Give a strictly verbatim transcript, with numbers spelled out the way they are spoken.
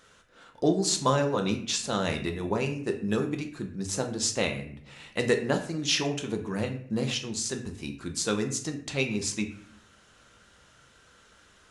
All smile on each side in a way that nobody could misunderstand, and that nothing short of a grand national sympathy could so instantaneously